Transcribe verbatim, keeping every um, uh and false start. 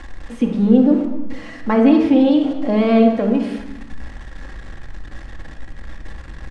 seguindo. Mas enfim, é, então, enfim.